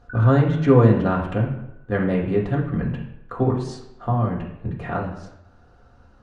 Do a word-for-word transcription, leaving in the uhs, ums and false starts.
Behind joy and laughter, there may be a temperament, coarse, hard, and callous.